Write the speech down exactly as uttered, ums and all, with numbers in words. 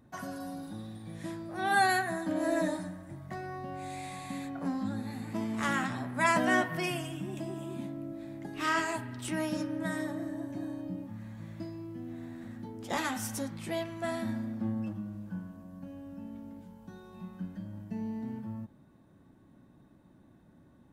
Just a dreamer.